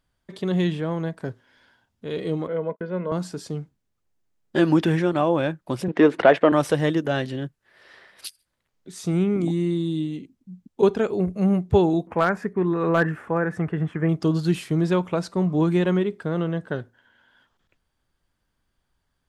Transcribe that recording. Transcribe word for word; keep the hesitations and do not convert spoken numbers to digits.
aqui na região, né, cara? É, é uma, é uma coisa nossa, assim. É muito regional, é, com certeza, traz pra nossa realidade, né? Sim, e outra, um, um, pô, o clássico lá de fora, assim, que a gente vê em todos os filmes é o clássico hambúrguer americano, né, cara?